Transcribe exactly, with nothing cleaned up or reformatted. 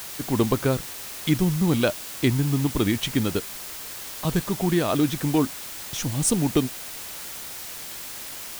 കുടുംബക്കാർ ഇതൊന്നുമല്ല എന്നിൽ നിന്നും പ്രതീക്ഷിക്കുന്നത്. അതൊക്കെ കൂടി ആലോചിക്കുമ്പോൾ ശ്വാസം മുട്ടും.